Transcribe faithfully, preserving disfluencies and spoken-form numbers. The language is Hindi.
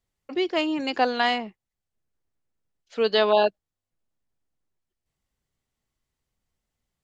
भी कहीं निकलना है? फिरोज़ाबाद?